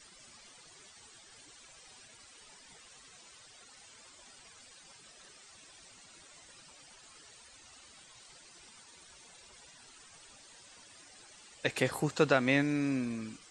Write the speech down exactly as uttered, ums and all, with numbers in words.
Es que justo también